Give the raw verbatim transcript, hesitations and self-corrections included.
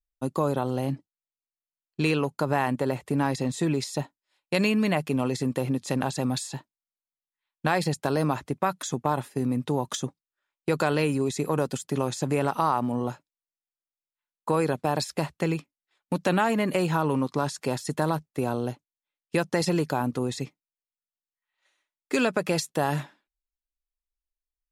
koiralleen. Lillukka vääntelehti naisen sylissä, ja niin minäkin olisin tehnyt sen asemassa. Naisesta lemahti paksu parfyymin tuoksu, joka leijuisi odotustiloissa vielä aamulla. Koira pärskähteli, mutta nainen ei halunnut laskea sitä lattialle, jottei se likaantuisi. Kylläpä kestää.